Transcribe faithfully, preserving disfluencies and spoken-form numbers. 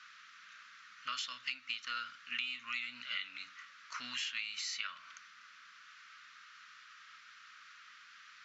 Not stopping Peter, Li Yun and Ku Sui Xiao.